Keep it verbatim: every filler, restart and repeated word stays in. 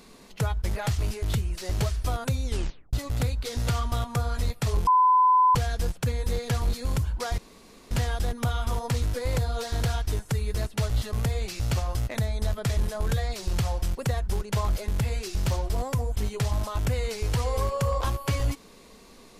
Dropping got me here cheesing. What funny is you taking all my money for? Rather spend it on you right now than my homie Bill. And I can see that's what you're made for. And ain't never been no lame ho. With that booty bought and paid for. Won't move till you on my payroll. I feel you